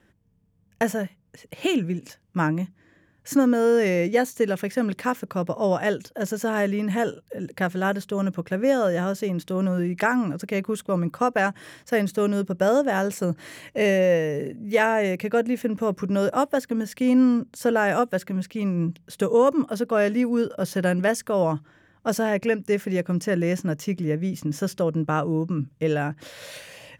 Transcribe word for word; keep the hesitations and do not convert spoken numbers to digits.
Altså, helt vildt mange. Sådan noget med, øh, jeg stiller for eksempel kaffekopper overalt. Altså, så har jeg lige en halv kaffe latte stående på klaveret. Jeg har også en stående ude i gangen, og så kan jeg ikke huske, hvor min kop er. Så har jeg en stående ude på badeværelset. Øh, jeg kan godt lige finde på at putte noget i opvaskemaskinen. Så lader jeg opvaskemaskinen stå åben, og så går jeg lige ud og sætter en vask over. Og så har jeg glemt det, fordi jeg kom til at læse en artikel i avisen. Så står den bare åben. Eller